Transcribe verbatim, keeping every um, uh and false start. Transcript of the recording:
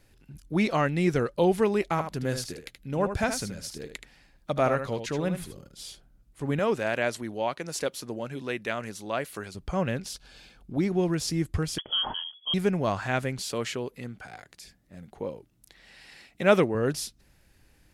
We are neither overly optimistic nor pessimistic about our cultural influence. For we know that as we walk in the steps of the one who laid down his life for his opponents, we will receive persecution even while having social impact. End quote. In other words,